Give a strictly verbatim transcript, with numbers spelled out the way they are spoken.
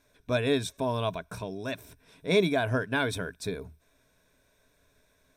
but it is falling off a cliff. And he got hurt. Now he's hurt, too.